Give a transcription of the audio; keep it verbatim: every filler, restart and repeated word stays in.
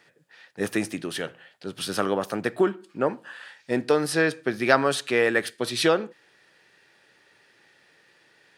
de esta institución. Entonces, pues es algo bastante cool, ¿no? Entonces, pues digamos que la exposición